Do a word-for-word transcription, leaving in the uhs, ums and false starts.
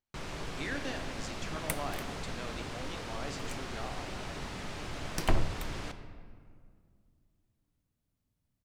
Hear them is eternal life, to know the only wise and true God.